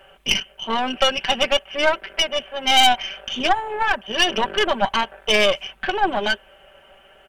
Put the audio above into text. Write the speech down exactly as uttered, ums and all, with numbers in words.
いや、本当に風が強くてですね、気温はじゅうろくどもあって、雲もな